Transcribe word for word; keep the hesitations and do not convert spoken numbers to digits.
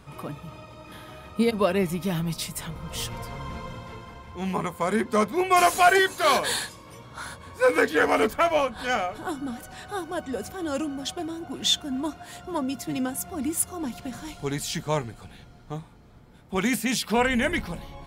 کنی. یه بار دیگه همه چی تموم شد. اون منو فریب داد، اون منو فریب داد. زندگی منو تباه کرد. احمد، احمد لطفاً آروم باش، به من گوش کن. ما ما میتونیم از پلیس کمک بخوایم. پلیس چی کار میکنه؟ ها؟ پلیس هیچ کاری نمیکنه.